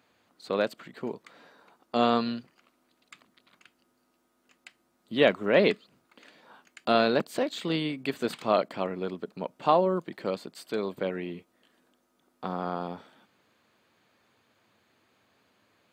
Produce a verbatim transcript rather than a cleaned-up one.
So that's pretty cool. Um, yeah, great. Uh, let's actually give this car a little bit more power, because it's still very... Uh,